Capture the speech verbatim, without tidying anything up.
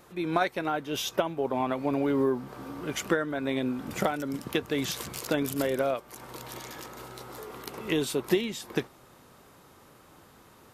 Mike and I just stumbled on it when we were experimenting and trying to get these things made up. Is that these the